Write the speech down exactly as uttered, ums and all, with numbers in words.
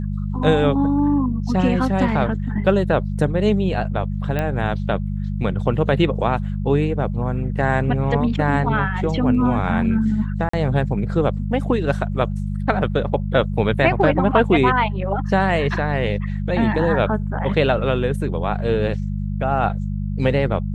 อ๋อเออโอใช่เคเข้าใจใช่ครับเข้าใจก็เลยแบบจะไม่ได้มีอะแบบเขาเรียกอะไรนะแบบเหมือนคนทั่วไปที่บอกว่าโอ๊ยแบบงอนกันง้อมันจะมีช่กันวงหวานช่วงหวานหวาช่วงงอนอ่านใช่อย่างแฟนผมนี่คือแบบไม่คุยกับแบบขนาดแบบผมเป็นแฟนของแฟนไม่คุยทั้ก็ไม่ค่อยคุยงวันก็ได้อย่างงี้วะใช่ใช่แล้วอย่างนี้ก็เลอาๆยแบบเข้าใจ โอเคเราเราเลยรู้สึกแบบว่าเออก็ไม่ได้แบบ